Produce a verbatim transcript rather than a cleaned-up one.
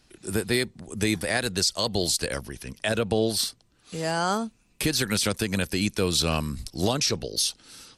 they they've added this ubbles to everything. Edibles. Yeah. Kids are going to start thinking if they eat those um, Lunchables,